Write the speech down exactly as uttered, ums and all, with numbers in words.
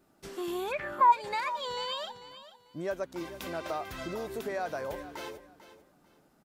えー、なになに？宮崎ひなたフルーツフェアだよ。